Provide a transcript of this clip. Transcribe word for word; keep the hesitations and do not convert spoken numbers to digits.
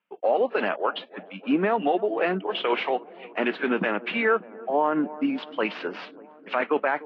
all of the networks. It could be email, mobile, and or social, and it's going to then appear on these places. If I go back